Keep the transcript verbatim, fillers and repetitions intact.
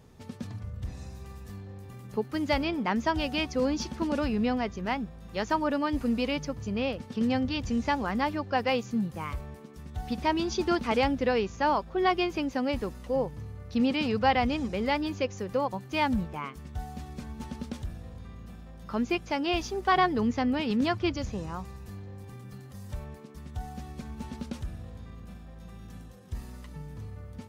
복분자는 남성에게 좋은 식품으로 유명하지만 여성 호르몬 분비를 촉진해 갱년기 증상 완화 효과가 있습니다. 비타민C도 다량 들어있어 콜라겐 생성을 돕고 기미를 유발하는 멜라닌 색소도 억제합니다. 검색창에 신바람 농산물 입력해주세요.